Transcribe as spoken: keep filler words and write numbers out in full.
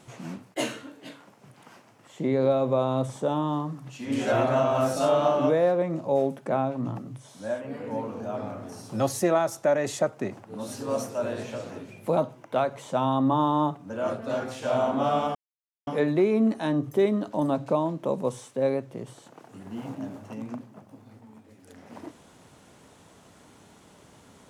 Shiravasa, Shiravasa, wearing old garments, wearing old garments. Nosila staré šaty, nosila staré šaty. Vratakshama, Vratakshama, lean and thin on account of austerities. Lean and thin.